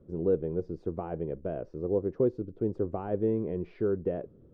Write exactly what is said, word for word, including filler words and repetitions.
isn't living. This is surviving at best. It's like, well, if your choice is between surviving and sure debt